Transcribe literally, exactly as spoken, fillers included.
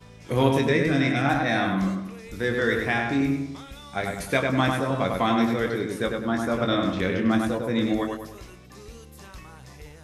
Well, today, honey, I am very, very happy. I accept myself. I finally started to accept myself, and I don't judge myself anymore.